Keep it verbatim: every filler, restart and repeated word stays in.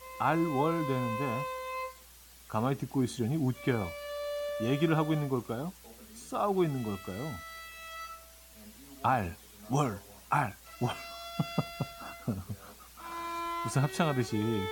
알월 되는데 가만히 듣고 있으려니 웃겨요. 얘기를 하고 있는 걸까요? 싸우고 있는 걸까요? 알, 월, 알, 월. 무슨 합창하듯이